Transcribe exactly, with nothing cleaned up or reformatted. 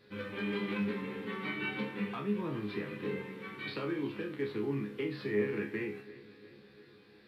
Amigo anunciante, ¿sabe usted que según S R P